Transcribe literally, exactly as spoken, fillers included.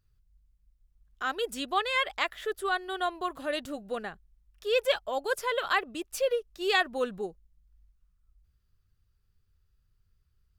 আমি জীবনে আর একশো চুয়ান্ন নম্বর ঘরে ঢুকবো না। কি যে অগোছালো আর বিচ্ছিরি কি আর বলবো!